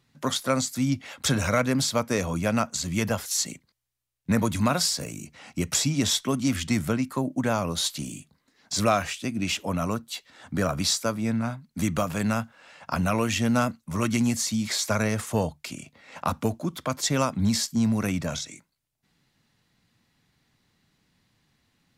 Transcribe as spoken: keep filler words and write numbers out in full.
prostranství před hradem svatého Jana zvědavci. Neboť v Marseille je příjezd lodi vždy velikou událostí, zvláště když ona loď byla vystavěna, vybavena a naložena v loděnicích staré fóky a pokud patřila místnímu rejdaři.